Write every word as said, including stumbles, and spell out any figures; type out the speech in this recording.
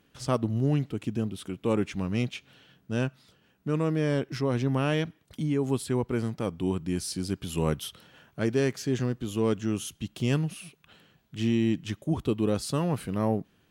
Passado muito aqui dentro do escritório ultimamente, né? Meu nome é Jorge Maia e eu vou ser o apresentador desses episódios. A ideia é que sejam episódios pequenos, de, de curta duração, afinal